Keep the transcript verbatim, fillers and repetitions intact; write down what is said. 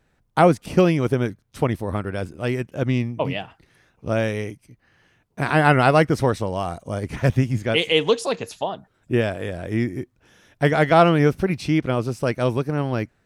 I was killing it with him at twenty-four hundred. As like, it, I mean, oh yeah, like I, I don't know. I like this horse a lot. Like I think he's got. It, it looks like it's fun. Yeah, yeah. He, I, I got him. He was pretty cheap, and I was just like, I was looking at him like,